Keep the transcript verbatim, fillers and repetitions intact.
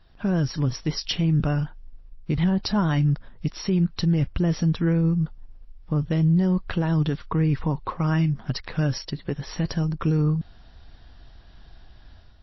Hers was this chamber. In her time it seemed to me a pleasant room, for then no cloud of grief or crime had cursed it with a settled gloom.